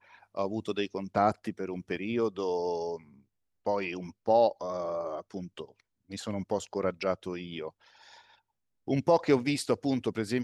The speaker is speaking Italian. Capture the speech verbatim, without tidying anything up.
ho avuto dei contatti per un periodo, poi un po' uh, appunto mi sono un po' scoraggiato io. Un po' che ho visto appunto per esempio